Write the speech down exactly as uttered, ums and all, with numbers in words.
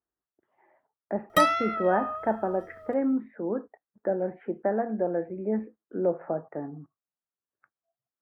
Està situat cap a l'extrem sud de l'arxipèlag de les illes Lofoten.